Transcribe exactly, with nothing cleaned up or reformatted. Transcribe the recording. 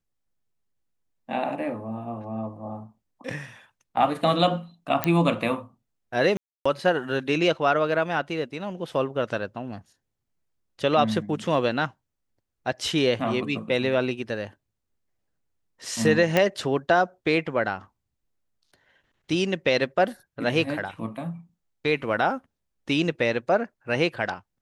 अरे वाह वाह वाह। आप इसका मतलब काफी वो करते हो। अरे बहुत सर, डेली अखबार वगैरह में आती रहती है ना, उनको सॉल्व करता रहता हूँ मैं। चलो आपसे हम्म। पूछूं अब, है ना। अच्छी है हाँ ये भी, पूछो पूछो। पहले वाली की तरह। सिर हम्म। है छोटा पेट बड़ा, तीन पैर पर सिर रहे है खड़ा। छोटा। पेट बड़ा, तीन पैर पर रहे खड़ा।